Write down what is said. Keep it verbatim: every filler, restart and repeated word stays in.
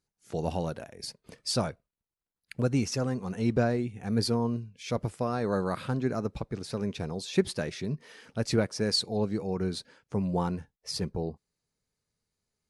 for the holidays. So whether you're selling on eBay, Amazon, Shopify, or over one hundred other popular selling channels, ShipStation lets you access all of your orders from one simple